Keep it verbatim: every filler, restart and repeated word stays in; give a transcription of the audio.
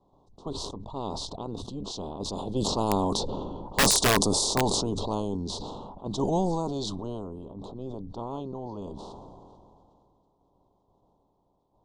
twixt the past and the future as a heavy cloud, hostile to sultry plains, and to all that is weary and can neither die nor live.